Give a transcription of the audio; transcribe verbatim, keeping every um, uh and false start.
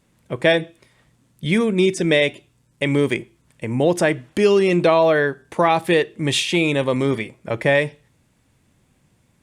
okay? You need to make a movie, a multi-billion dollar profit machine of a movie, okay?